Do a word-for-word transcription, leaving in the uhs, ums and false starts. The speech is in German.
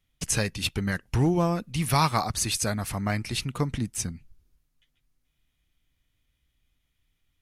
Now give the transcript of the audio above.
Gleichzeitig bemerkt Brewer die wahre Absicht seiner vermeintlichen Komplizin.